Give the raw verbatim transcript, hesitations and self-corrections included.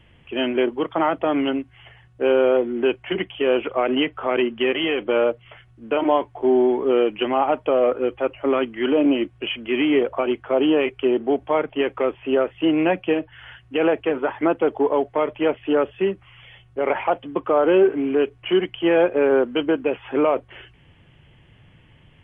kirin ler gur qanata min li Türkiye aliye karîgeriye be dema ku cemaata Fethullah Gülenî piştgiriye alîkariye ke bu partiyeka siyasî neke geleke zehmete ku ew partiya siyasî rahat bikare li Türkiye bibe desthilat.